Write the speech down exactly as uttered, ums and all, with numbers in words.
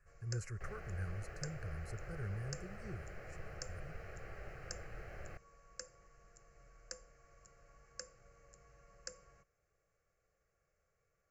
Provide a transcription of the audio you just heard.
And Mister Torpenhow's ten times a better man than you, she replied.